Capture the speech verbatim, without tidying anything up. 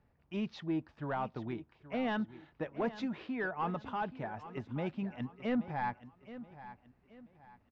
each week throughout the week, and that what you hear on the podcast is making an impact